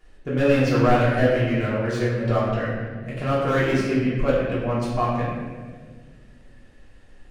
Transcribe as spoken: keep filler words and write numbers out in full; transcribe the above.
The millions are rather heavy, you know, resumed the doctor, and cannot very easily be put into one's pocket.